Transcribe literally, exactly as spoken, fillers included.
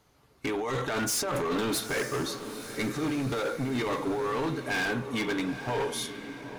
He worked on several newspapers, including the "New York World" and "Evening Post".